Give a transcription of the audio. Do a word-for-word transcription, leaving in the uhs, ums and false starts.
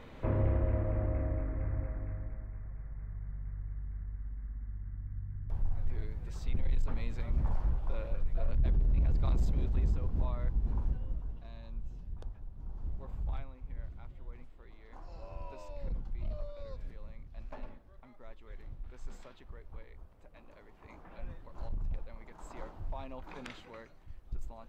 Dude, the scenery is amazing. The, the everything has gone smoothly so far, and we're finally here after waiting for a year. This couldn't be a better feeling, and, and I'm graduating. This is such a great way to end everything, and we're all together and we get to see our final finished work just launch.